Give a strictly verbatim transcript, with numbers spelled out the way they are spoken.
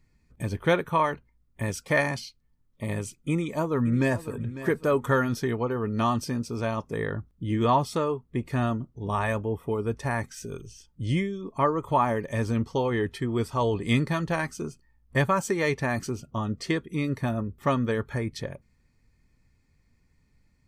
as a credit card, as cash, as any other any method, other method, cryptocurrency or whatever nonsense is out there, you also become liable for the taxes. You are required as an employer to withhold income taxes, F I C A taxes on tip income from their paycheck.